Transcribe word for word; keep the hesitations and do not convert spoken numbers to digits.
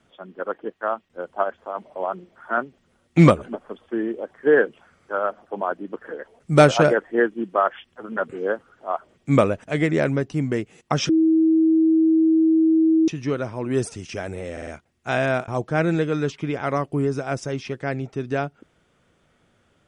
چەندگەڕەکێکە تا ئێستا ئەوان هەن مەترسی ئەکرێت کە ڕۆمادی بکرێت باشە ئەگەر هێزی باشتر نەبێ بەڵێ ئەگەر یارمەتیم بێ عەش چ جۆرە هەڵوێستێکیان هەیە ئایا هاوکارن لەگەڵ لەشکری عێراق و هێزە ئاسایشیەکانی تردا؟